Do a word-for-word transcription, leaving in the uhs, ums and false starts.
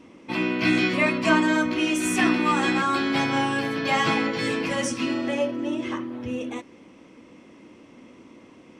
You're gonna be someone I'll never forget, 'cause you make me happy.